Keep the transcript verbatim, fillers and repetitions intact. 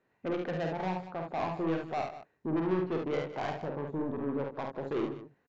Eli sieltä raskaasta asiasta niin nyt jo tietää, että se on syntynyt jopa tosi